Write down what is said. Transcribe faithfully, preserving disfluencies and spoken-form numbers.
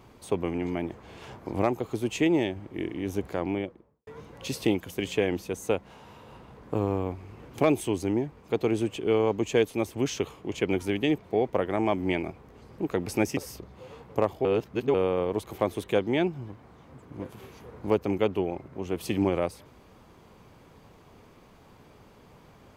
особое внимание. В рамках изучения языка мы частенько встречаемся с э, французами, которые изуч... обучаются у нас в высших учебных заведениях по программе обмена. Ну, как бы сносить проход э, русско-французский обмен в этом году уже в седьмой раз.